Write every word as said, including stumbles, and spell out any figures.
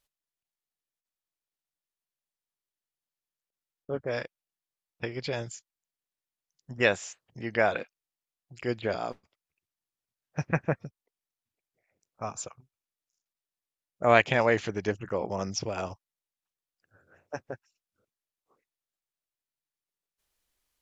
Okay, take a chance. Yes, you got it. Good job. Awesome. Oh, I can't wait for the difficult ones. Wow.